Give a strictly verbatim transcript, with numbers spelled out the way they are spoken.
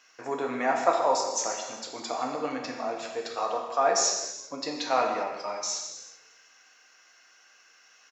Er wurde mehrfach ausgezeichnet, unter anderem mit dem Alfred-Radok-Preis und dem Thalia-Preis.